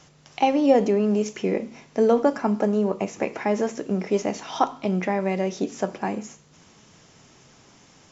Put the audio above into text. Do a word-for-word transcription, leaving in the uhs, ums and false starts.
Every year during this period, the local company will expect prices to increase as hot and dry weather hits supplies.